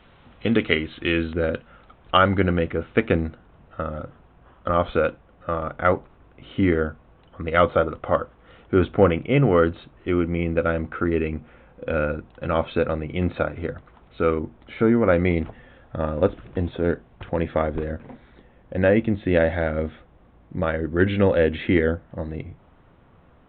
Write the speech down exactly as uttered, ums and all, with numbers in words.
indicates is that I'm going to make a thicken uh, an offset uh, out here on the outside of the part. If it was pointing inwards, it would mean that I'm creating uh, an offset on the inside here. So to show you what I mean, uh, let's insert twenty-five there. And now you can see I have my original edge here on the